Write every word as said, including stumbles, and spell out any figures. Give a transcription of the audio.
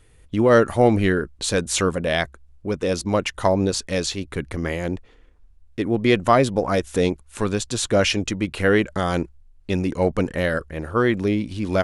"You are at home here," said Servadac, with as much calmness as he could command. "It will be advisable, I think, for this discussion to be carried on in the open air," and hurriedly he left